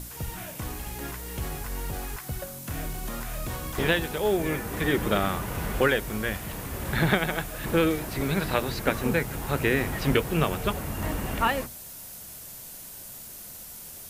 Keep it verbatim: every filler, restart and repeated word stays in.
인사해주세요. 오, 오늘 되게 예쁘다. 원래 예쁜데. 지금 행사 다섯 시까지인데 급하게 지금 몇 분 남았죠? 아예